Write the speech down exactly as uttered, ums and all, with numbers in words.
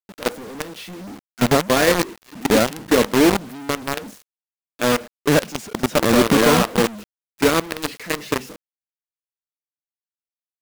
also unentschieden, mhm. weil ja. der Boden, wie man weiß, äh, ja, das, das hat man mitbekommen. Ja, und wir haben nämlich kein schlechtes